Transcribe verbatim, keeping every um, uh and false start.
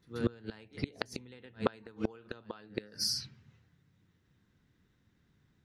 were likely assimilated by the Volga Bulgars.